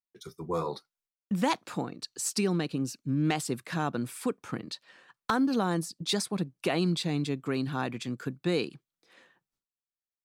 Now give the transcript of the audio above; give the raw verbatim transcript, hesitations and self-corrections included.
of the world. That point, steelmaking's massive carbon footprint, underlines just what a game-changer green hydrogen could be.